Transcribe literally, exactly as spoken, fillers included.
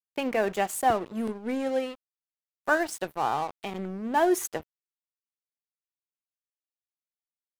can go just so. You really, first of all, and most of